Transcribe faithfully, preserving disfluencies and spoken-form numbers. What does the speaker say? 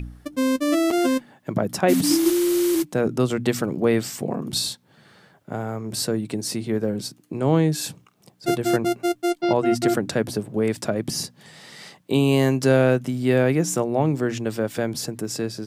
And by types, that those are different waveforms. Um, so you can see here there's noise, so different, all these different types of wave types. And uh, the uh, I guess the long version of F M synthesis is